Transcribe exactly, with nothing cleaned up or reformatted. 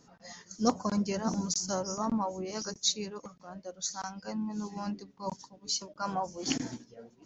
no kongera umusaruro w'amabuye y'agaciro u Rwanda rusanganywe n'ubundi bwoko bushya bw'amabuye